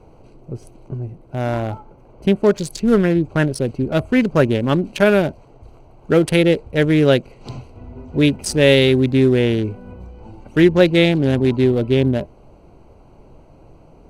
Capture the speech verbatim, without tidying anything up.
Let's, let me, uh, Team Fortress two or maybe PlanetSide two. A free-to-play game. I'm trying to rotate it every, like, week. Say we do a free-to-play game, and then we do a game that